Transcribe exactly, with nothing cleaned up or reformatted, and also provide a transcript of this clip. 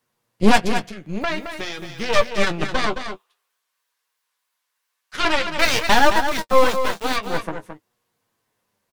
He had to, to make them get in the boat. Could it be? All these stories were from